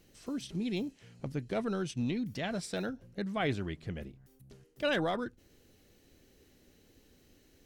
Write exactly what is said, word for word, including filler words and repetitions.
first meeting of the governor's new Data Center Advisory Committee. G'day, Robert.